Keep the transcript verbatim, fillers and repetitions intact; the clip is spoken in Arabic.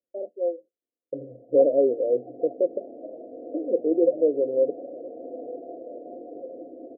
ايوه ايوه ودي حاجه